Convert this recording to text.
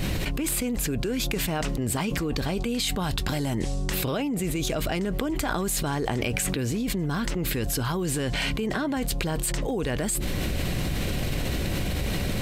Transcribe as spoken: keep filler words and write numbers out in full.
bis hin zu durchgefärbten Seiko drei D Sportbrillen. Freuen Sie sich auf eine bunte Auswahl an exklusiven Marken für zu Hause, den Arbeitsplatz oder das